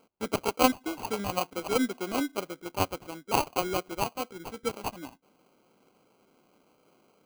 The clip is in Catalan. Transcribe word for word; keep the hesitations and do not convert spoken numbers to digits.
Sota que consti signa la present document per duplicat exemplar al lot i data a principi de la setmana.